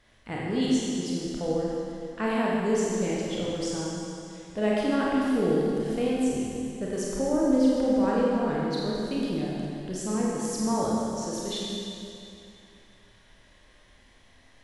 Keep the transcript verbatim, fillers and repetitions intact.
At least, resumed Pollard, I have this advantage over some, that I cannot be fooled with the fancy that this poor miserable body of mine is worth thinking of beside the smallest suspicion.